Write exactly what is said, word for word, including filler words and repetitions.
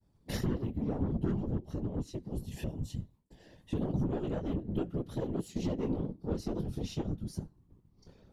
créer régulièrement deux nouveaux prénoms aussi pour se différencier. J'ai donc voulu regarder de plus près le sujet des noms pour essayer de réfléchir à tout ça.